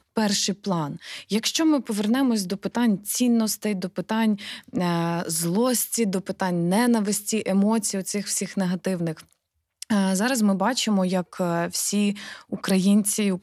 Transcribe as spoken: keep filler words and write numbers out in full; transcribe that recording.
перший план. Якщо ми повернемось до питань цінностей, до питань е, злості, до питань ненависті, емоцій, оцих всіх негативних, зараз ми бачимо, як всі українці,